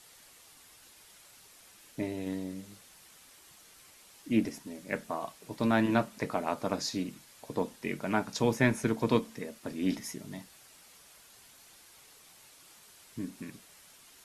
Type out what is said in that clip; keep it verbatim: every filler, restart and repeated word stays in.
えー、いいですね。やっぱ大人になってから新しいことっていうか、なんか挑戦することってやっぱりいいですよね。うんうん。